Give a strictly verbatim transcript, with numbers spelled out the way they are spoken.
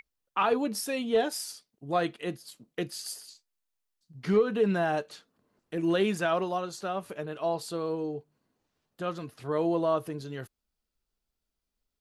I would say yes. Like, it's it's good in that it lays out a lot of stuff, and it also doesn't throw a lot of things in your